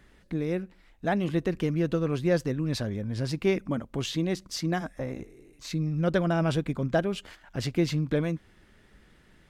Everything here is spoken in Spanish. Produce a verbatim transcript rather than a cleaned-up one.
leer la newsletter que envío todos los días de lunes a viernes. Así que, bueno, pues sin, sin, eh, sin no tengo nada más hoy que contaros, así que simplemente